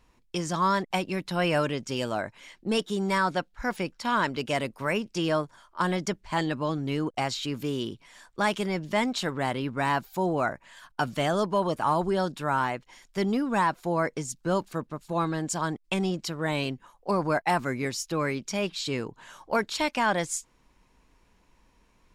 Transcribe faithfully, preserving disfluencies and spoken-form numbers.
is on at your Toyota dealer, making now the perfect time to get a great deal on a dependable new S U V, like an adventure-ready RAV four. Available with all-wheel drive, the new RAV four is built for performance on any terrain or wherever your story takes you. Or check out a